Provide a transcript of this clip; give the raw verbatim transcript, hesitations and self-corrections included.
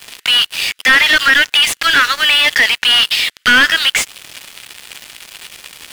దానిలో మరో tea spoon ఆవు నెయ్యి కలిపి బాగా మిక్స్